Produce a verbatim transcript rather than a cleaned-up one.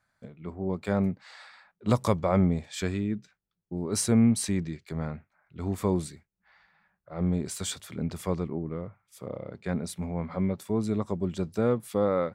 اللي هو كان لقب عمي شهيد واسم سيدي كمان اللي هو فوزي. عمي استشهد في الانتفاضة الأولى، فكان اسمه هو محمد فوزي، لقبه الجذاب. ف